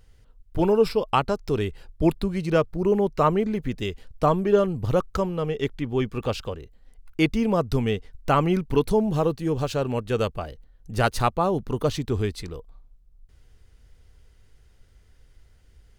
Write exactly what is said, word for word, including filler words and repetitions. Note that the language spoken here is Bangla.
পনেরোশো আটাত্তরে পর্তুগিজরা পুরনো তামিল লিপিতে ‘তাম্বিরান ভরক্কাম’ নামে একটি বই প্রকাশ করে। এটির মাধ্যমে তামিল প্রথম ভারতীয় ভাষার মর্যাদা পায়, যা ছাপা ও প্রকাশিত হয়েছিল।